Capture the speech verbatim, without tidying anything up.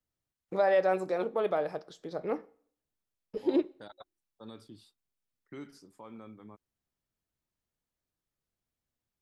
Weil er dann so gerne Volleyball hat gespielt hat, ne? Boah, ja, das war natürlich blöd, vor allem dann, wenn man